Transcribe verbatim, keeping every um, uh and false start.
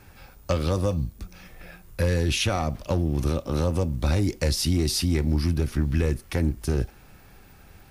غضب شعب أو غضب هيئة سياسية موجودة في البلاد كانت